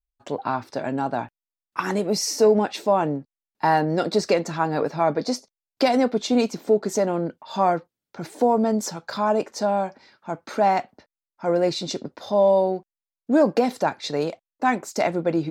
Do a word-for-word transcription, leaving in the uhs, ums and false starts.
after another. And it was so much fun, um, not just getting to hang out with her, but just getting the opportunity to focus in on her performance, her character, her prep, her relationship with Paul. Real gift, actually. Thanks to everybody who